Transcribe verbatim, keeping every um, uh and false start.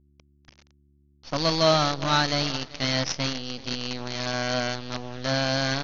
صلى الله عليك يا سيدي ويا مولاي.